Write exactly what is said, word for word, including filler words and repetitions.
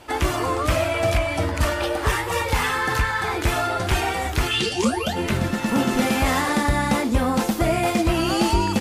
Cumpleaños feliz,